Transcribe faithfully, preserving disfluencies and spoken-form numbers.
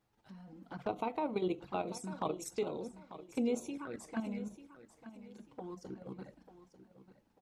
Um, if I go really close and hold still, can you see how it's going to pause a little bit?